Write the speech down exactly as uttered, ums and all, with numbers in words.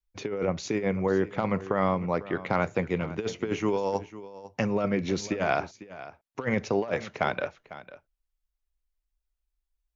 to it. I'm seeing where you're coming from. Like you're kind of thinking of this visual, and let me just, yeah, bring it to life, kind of, kind of.